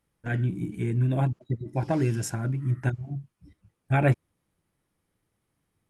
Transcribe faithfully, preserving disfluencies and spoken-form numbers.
ali, eh, no Nordeste, em Fortaleza, sabe? Então, cara,